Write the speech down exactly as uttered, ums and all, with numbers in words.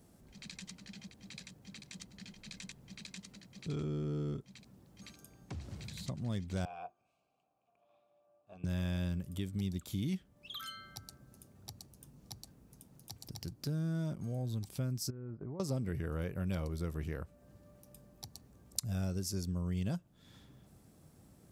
Uh, something like that. And then give me the key. Da, da, da. Walls and fences. It was under here, right? Or no, it was over here. Uh, this is Marina.